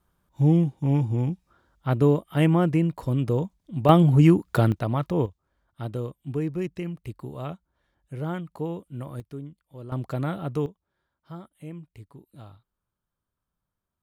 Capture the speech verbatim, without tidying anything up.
ᱦᱩᱸ ᱦᱩᱸ ᱦᱩᱸ ᱟᱫᱚ ᱟᱭᱢᱟ ᱫᱤᱱ ᱠᱷᱚᱱ ᱫᱚ ᱵᱟᱝ ᱦᱩᱭᱩᱜ ᱠᱟᱱ ᱛᱟᱢᱟ ᱛᱚ ᱟᱫᱚ ᱵᱟᱹᱭ ᱵᱟᱹᱭ ᱛᱮᱢ ᱴᱷᱤᱠᱚᱜᱼᱟ ᱾ ᱨᱟᱱ ᱠᱚ ᱱᱚᱜᱼᱚᱭ ᱛᱚᱧ ᱚᱞᱟᱢ ᱠᱟᱱᱟ ᱟᱫᱚ ᱦᱟᱸᱜ ᱮᱢ ᱴᱷᱤᱠᱚᱜᱼᱟ ᱾